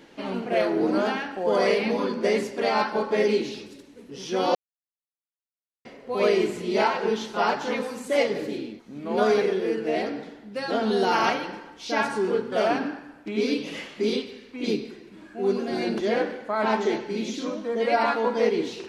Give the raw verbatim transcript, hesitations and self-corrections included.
Împreună, poemul despre acoperiș. Jos, poezia își face un selfie. Noi râdem, dăm like și ascultăm pic, pic, pic. Un înger face pișul de acoperiș.